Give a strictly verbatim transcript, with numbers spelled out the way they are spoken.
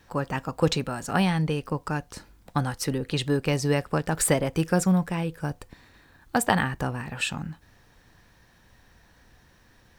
Kolták a kocsiba az ajándékokat, a nagyszülők is bőkezűek voltak, szeretik az unokáikat, aztán át a városon.